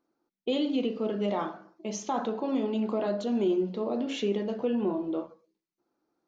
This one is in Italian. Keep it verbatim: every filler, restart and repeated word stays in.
Egli ricorderà: è stato come un incoraggiamento ad uscire da quel mondo.